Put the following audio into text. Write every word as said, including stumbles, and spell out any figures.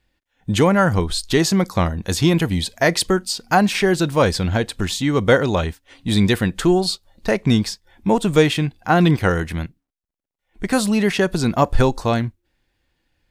Join our host, Jason McLaren, as he interviews experts and shares advice on how to pursue a better life using different tools, techniques, motivation, and encouragement. Because leadership is an uphill climb,